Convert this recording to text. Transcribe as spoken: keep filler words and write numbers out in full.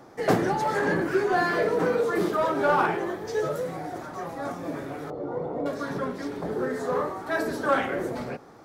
Do that. You're a pretty strong guy. You're pretty strong too. You're pretty strong. Test the strength.